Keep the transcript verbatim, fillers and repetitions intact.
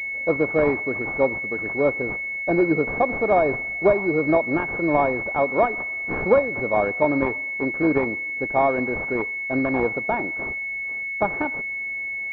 of the phrase British jobs for British workers, and that you have subsidized, where you have not nationalized outright, swathes of our economy, including the car industry and many of the banks. Perhaps